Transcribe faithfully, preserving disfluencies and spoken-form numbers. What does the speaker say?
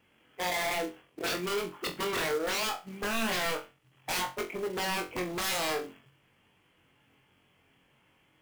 and there needs to be a lot more African American men